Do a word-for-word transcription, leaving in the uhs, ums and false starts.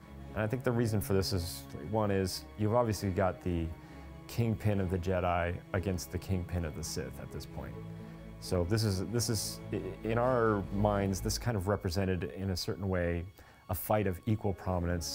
And I think the reason for this is, one is, you've obviously got the kingpin of the Jedi against the kingpin of the Sith at this point. So this is, this is, in our minds, this kind of represented, in a certain way, a fight of equal prominence